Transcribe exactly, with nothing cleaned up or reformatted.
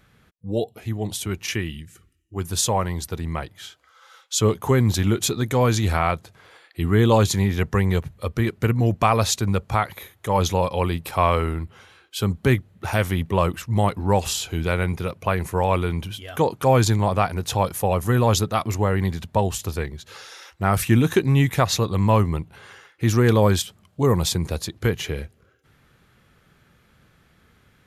what he wants to achieve with the signings that he makes. So at Quins, he looked at the guys he had. He realised he needed to bring a, a bit, bit more ballast in the pack. Guys like Ollie Cohn, some big, heavy blokes, Mike Ross, who then ended up playing for Ireland. Yeah. Got guys in like that in a tight five. Realised that that was where he needed to bolster things. Now, if you look at Newcastle at the moment, he's realised we're on a synthetic pitch here.